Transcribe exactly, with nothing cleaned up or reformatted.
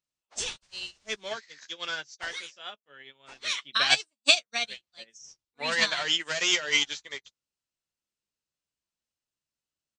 Hey, Morgan, you want to start this up, or you want to just keep asking? I've hit ready. Like, Morgan, times. Are you ready, or are you just going to...